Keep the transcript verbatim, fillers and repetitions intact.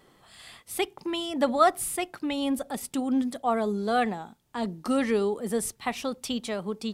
Sikh mean, the word Sikh means a student or a learner. A guru is a special teacher who teaches